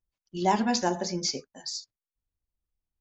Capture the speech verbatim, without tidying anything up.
I larves d'altres insectes.